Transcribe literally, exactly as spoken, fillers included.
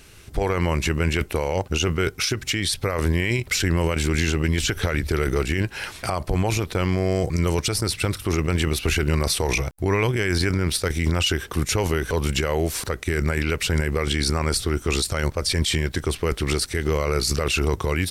po remoncie będzie to, żeby szybciej, sprawniej przyjmować ludzi, żeby nie czekali tyle godzin, a pomoże temu nowoczesny sprzęt, który będzie bezpośrednio na sorze. Urologia jest jednym z takich naszych kluczowych oddziałów, takie najlepsze i najbardziej znane, z których korzystają pacjenci nie tylko z powiatu brzeskiego, ale z dalszych okolic.